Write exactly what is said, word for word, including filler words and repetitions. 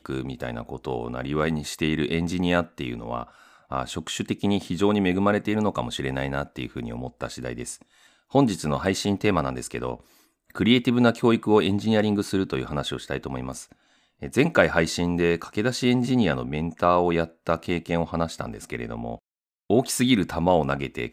クみたいなことをなりわいにしているエンジニアっていうのは、あ職種的に非常に恵まれているのかもしれないなっていうふうに思った次第です。本日の配信テーマなんですけど、クリエイティブな教育をエンジニアリングするという話をしたいと思います。前回配信で駆け出しエンジニアのメンターをやった経験を話したんですけれども、大きすぎる球を投げて